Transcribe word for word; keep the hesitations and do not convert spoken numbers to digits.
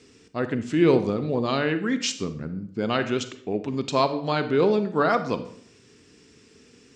I can feel them when I reach them, and then I just open the top of my bill and grab them.